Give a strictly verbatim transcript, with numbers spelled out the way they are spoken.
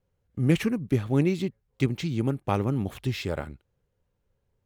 مےٚ چھنہٕ بہوانٕے ز تم چھ یمن پلون مفتٕے شیران۔